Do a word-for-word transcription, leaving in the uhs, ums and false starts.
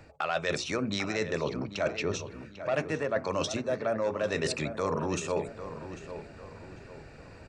a la versión libre de Los Muchachos, parte de la conocida gran obra del escritor ruso